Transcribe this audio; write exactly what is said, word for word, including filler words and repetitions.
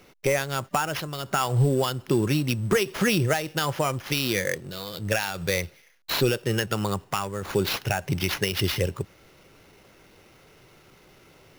Kaya nga, para sa mga taong who want to really break free right now from fear, no? Grabe. Sulat nila itong mga powerful strategies na isi-share ko.